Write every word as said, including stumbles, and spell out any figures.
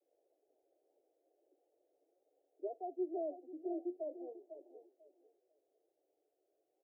Я так и знаю, что ты тоже так.